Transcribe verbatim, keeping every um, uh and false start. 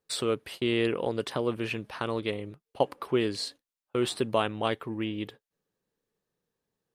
also appeared on the television panel game Pop Quiz, hosted by Mike Reid.